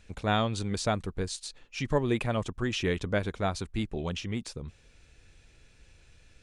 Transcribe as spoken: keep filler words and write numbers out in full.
Clowns and misanthropists, she probably cannot appreciate a better class of people when she meets them.